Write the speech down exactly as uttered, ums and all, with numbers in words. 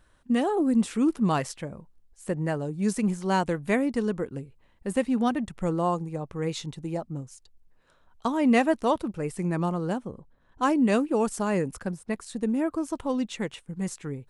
"No, in truth, maestro," said Nello, using his lather very deliberately, as if he wanted to prolong the operation to the utmost. "I never thought of placing them on a level. I know your science comes next to the miracles of Holy Church for mystery,